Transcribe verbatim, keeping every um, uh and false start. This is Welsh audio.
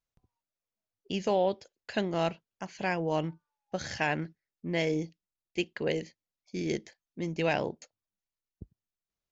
I fod cyngor athrawon bychan neu digwydd hyd mynd i weld.